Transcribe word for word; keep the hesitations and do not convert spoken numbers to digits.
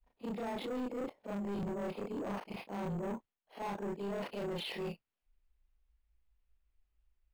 He graduated from the University of Istanbul, Faculty of Chemistry.